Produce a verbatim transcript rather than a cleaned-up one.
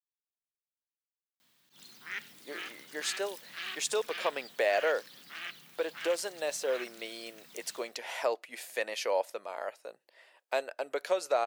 You're, you're still you're still becoming better, but it doesn't necessarily mean it's going to help you finish off the marathon. And and because that